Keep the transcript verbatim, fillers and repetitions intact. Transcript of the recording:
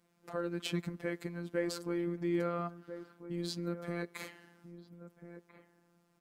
part of the chicken picking is basically the uh, using the pick. Using the pick.